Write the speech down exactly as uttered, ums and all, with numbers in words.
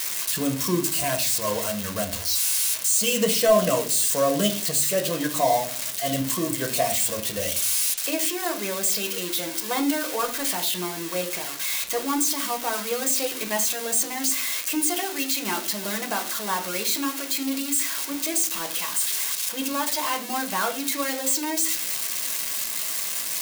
to improve cash flow on your rentals. See the show notes for a link to schedule your call and improve your cash flow today. If you're a real estate agent, lender, or professional in Waco that wants to help our real estate investor listeners, consider reaching out to learn about collaboration opportunities with this podcast. We'd love to add more value to our listeners.